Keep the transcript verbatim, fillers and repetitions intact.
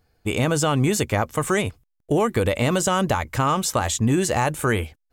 the Amazon Music app for free, or go to amazon.com slash news ad free.